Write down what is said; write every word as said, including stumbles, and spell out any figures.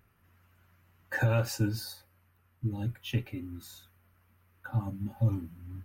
Curses, like chickens, come home.